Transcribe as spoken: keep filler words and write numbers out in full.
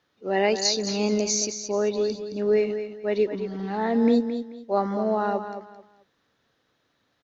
Balaki mwene Sipori ni we wari umwami wa Mowabu.